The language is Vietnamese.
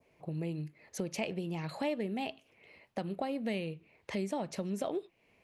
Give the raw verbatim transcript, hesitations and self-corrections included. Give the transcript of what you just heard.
của mình, rồi chạy về nhà khoe với mẹ. Tấm quay về, thấy giỏ trống rỗng.